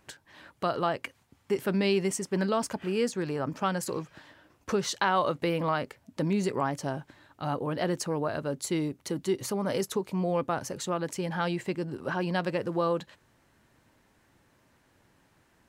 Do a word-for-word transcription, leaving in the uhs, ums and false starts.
But like for me, this has been the last couple of years really. I'm trying to sort of push out of being like the music writer uh, or an editor or whatever to to do someone that is talking more about sexuality and how you figure how you navigate the world.